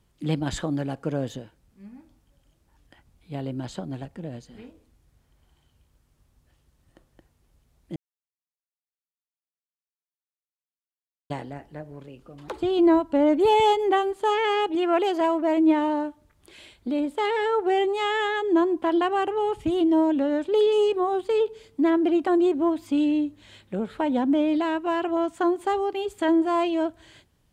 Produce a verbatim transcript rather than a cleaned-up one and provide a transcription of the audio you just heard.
Les maçons de la Creuse. Mmh. Il y a les maçons de la Creuse. Oui. La, la, l'avorré comment? Si no peut bien danser, vivo les auvergnats. Les auvergnats n'entendent la barbe fino, los limousines n'abritent des boussy. Los foyamés la barbe sans savon ni sans aïe.